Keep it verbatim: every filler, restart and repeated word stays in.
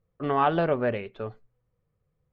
Intorno al Rovereto.